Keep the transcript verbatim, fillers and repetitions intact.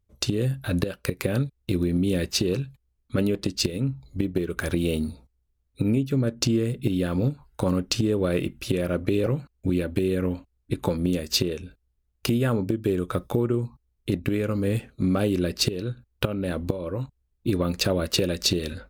tye adek keken i wi mia acel ma nyuti ceng bibedo ka ryeny. Ng'ico ma tye i yamo kono tye wa i pyera abiro wi abiro i kom mia acel. Ki yamo bibedo ka kodo i dwiro me mail acel tonne aboro i wang cawa acel acel.